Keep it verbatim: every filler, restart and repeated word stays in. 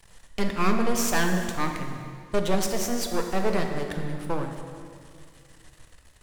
An ominous sound of talking. The justices were evidently coming forth.